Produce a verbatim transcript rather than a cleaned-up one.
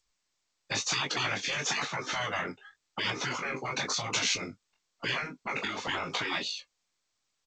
Es zeigt eine Vielzahl von Vögeln, einfachen und exotischen, ein- und auf einem Teich.